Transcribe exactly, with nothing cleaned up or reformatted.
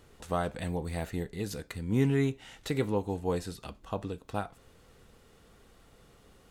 vibe, and what we have here is a community to give local voices a public platform.